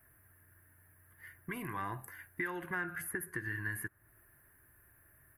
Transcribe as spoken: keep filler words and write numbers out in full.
Meanwhile, the old man persisted in his